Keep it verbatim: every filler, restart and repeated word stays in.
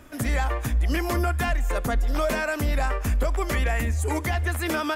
Timi muno darisa pati no raramira tokumbira isuka tesina